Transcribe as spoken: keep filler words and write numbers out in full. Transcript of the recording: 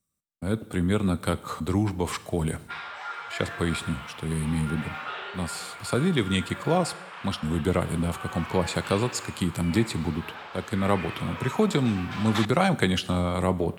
Это примерно как дружба в школе. Сейчас поясню, что я имею в виду. Нас посадили в некий класс, мы же не выбирали, да, в каком классе оказаться, какие там дети будут, так и на работу. Мы приходим, мы выбираем, конечно, работу,